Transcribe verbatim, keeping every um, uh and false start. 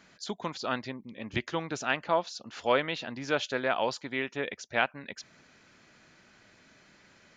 zukunftsorientierten Entwicklung des Einkaufs und freue mich, an dieser Stelle ausgewählte Experten, Experten